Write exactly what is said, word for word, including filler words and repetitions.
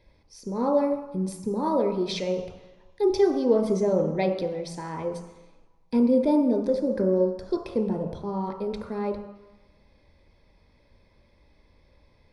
Smaller and smaller he shrank, until he was his own regular size, and then the little girl took him by the paw and cried,